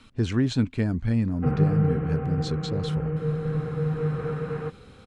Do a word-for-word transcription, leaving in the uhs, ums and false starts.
His recent campaign on the Danube had been successful.